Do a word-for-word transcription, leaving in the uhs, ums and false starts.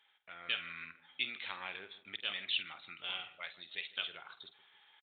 ähm, ja. in Cardiff mit ja. Menschenmassen von, ja. weiß nicht, sechzig ja. oder achtzig.